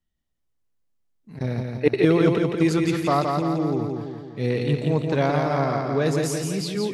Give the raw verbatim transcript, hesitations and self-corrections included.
É, eu, eu, eu preciso de fato é, encontrar o exercício